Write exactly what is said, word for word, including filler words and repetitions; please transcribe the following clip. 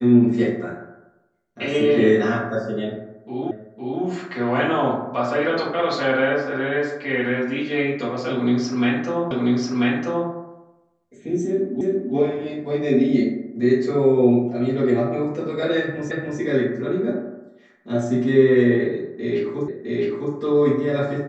en fiesta. Así Eh, que nada, está genial. uh, uf, qué bueno. ¿Vas a ir a tocar? O sea, ¿eres, eres que eres D J? ¿Tocas algún instrumento? ¿Algún instrumento? Sí, sí, voy, voy de D J. De hecho, a mí lo que más me gusta tocar es, mus- es música electrónica. Así que eh, jus- eh, justo hoy día la fiesta